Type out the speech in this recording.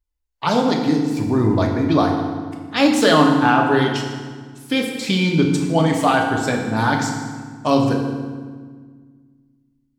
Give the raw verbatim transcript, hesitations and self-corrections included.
I only get through like maybe like, I'd say on average, fifteen to twenty-five percent max of the